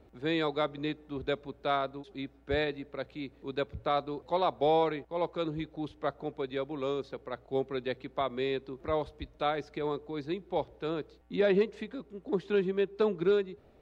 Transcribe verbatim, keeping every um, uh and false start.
vem ao gabinete dos deputados e pede para que o deputado colabore, colocando recursos para a compra de ambulância, para a compra de equipamento, para hospitais, que é uma coisa importante. E a gente fica com um constrangimento tão grande.